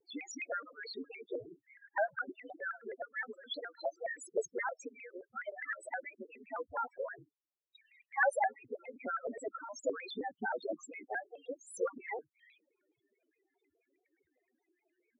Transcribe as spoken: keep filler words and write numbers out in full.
Jesus, our Lord and Savior, I want you to know that the revolution of holiness is brought to you by the How's Everything and Co platform. How's Everything and Co is a constellation of projects made by me, Sylvia,